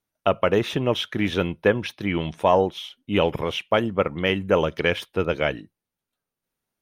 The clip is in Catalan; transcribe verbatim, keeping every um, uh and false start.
Apareixen els crisantems triomfals i el raspall vermell de la cresta de gall.